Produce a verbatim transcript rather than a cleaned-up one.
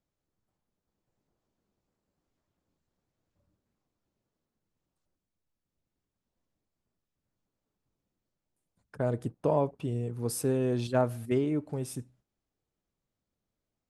Cara, que top. Você já veio com esse.